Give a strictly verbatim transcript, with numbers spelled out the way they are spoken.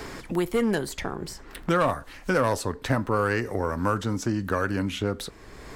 within those terms? There are. And there are also temporary or emergency guardianships.